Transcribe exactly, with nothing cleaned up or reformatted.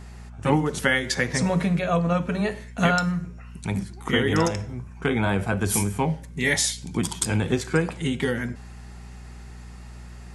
Oh, it's very exciting. Someone can get home and opening it. Yep. Um, I think Craig, and I, Craig and I have had this one before. Yes. Which, and it is Craig? Eager and...